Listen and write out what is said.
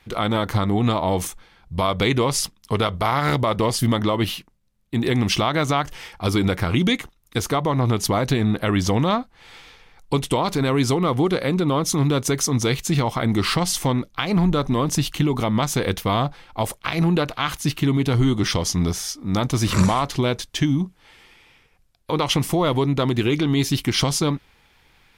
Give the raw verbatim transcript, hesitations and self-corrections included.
mit einer Kanone auf Barbados oder Barbados, wie man, glaube ich, in irgendeinem Schlager sagt, also in der Karibik. Es gab auch noch eine zweite in Arizona. Und dort in Arizona wurde Ende neunzehnhundertsechsundsechzig auch ein Geschoss von hundertneunzig Kilogramm Masse etwa auf hundertachtzig Kilometer Höhe geschossen. Das nannte sich Martlet zwei. Und auch schon vorher wurden damit regelmäßig Geschosse